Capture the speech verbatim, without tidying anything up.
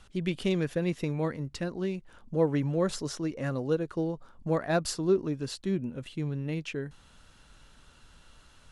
He became, if anything, more intently, more remorselessly analytical, more absolutely the student of human nature.